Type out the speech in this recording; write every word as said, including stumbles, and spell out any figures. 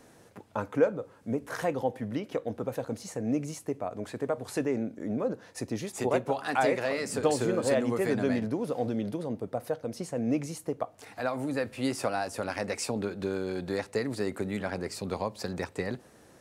un club, mais très grand public. On ne peut pas faire comme si ça n'existait pas. Donc, ce n'était pas pour céder une, une mode, c'était juste pour, être, pour intégrer ce, dans ce, une ce réalité de deux mille douze. En deux mille douze, on ne peut pas faire comme si ça n'existait pas. Alors, vous vous appuyez sur la, sur la rédaction de, de, de R T L. Vous avez connu la rédaction d'Europe, celle d'R T L.